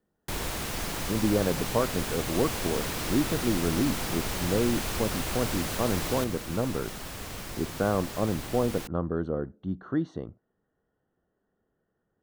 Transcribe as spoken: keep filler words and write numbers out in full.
Indiana Department of Workforce recently released its May twenty twenty unemployment numbers. It found unemployment numbers are decreasing.